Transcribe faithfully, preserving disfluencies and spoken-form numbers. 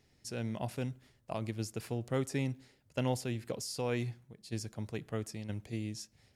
um, often. That'll give us the full protein. But then also you've got soy, which is a complete protein, and peas.